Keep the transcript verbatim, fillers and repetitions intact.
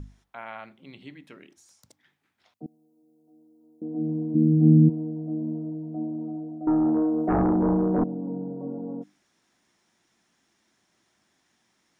and inhibitories.